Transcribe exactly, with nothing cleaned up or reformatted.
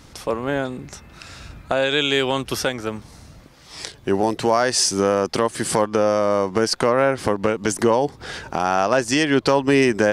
For me, and I really want to thank them. You won twice the trophy for the best scorer, for best goal. Uh, last year you told me that